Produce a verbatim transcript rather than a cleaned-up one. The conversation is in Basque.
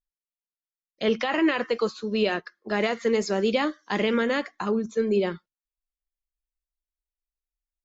Elkarren arteko zubiak garatzen ez badira, harremanak ahultzen dira.